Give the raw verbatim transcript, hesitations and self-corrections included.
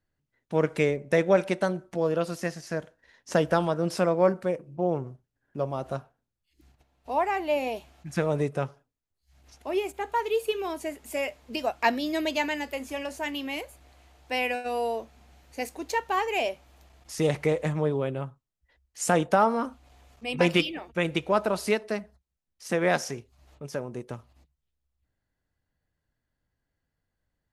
Porque da igual qué tan poderoso sea ese ser. Saitama de un solo golpe, ¡boom! Lo mata. ¡Órale! Un segundito. Oye, está padrísimo. Se, se, digo, a mí no me llaman la atención los animes, pero se escucha padre. Sí, es que es muy bueno. Saitama Me veinte imagino. veinticuatro siete se ve así. Un segundito.